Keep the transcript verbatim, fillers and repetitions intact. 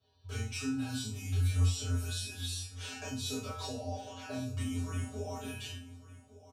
Patron has need of your services. Answer the call and be rewarded.